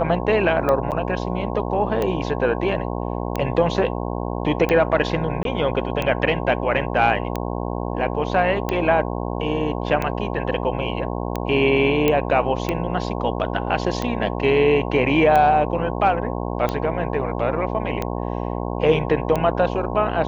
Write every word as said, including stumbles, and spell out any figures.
automáticamente la, la hormona de crecimiento coge y se te detiene. Entonces, tú te quedas pareciendo un niño aunque tú tengas treinta, cuarenta años. La cosa es que la eh, chamaquita, entre comillas, eh, acabó siendo una psicópata asesina que quería con el padre, básicamente con el padre de la familia, e intentó matar a su, herma, a